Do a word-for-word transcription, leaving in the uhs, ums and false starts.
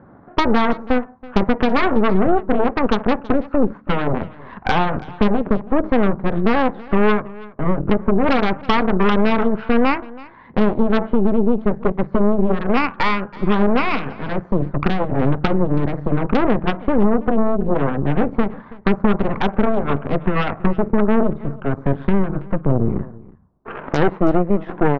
Пожалуйста, хотя казалось бы, мы при этом как раз присутствовали. Советник Путин утверждает, что процедура распада была нарушена, и вообще юридически это все неверно, а война России с Украиной, нападение России на Украину, это вообще внутреннее дело. Давайте посмотрим отрывок этого фантасмагорического совершенно выступления. Если юридическое